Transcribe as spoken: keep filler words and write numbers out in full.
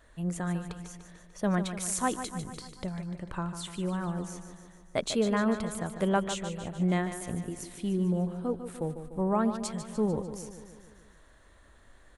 anxieties, so much excitement during the past few hours, that she allowed herself the luxury of nursing these few more hopeful, brighter thoughts.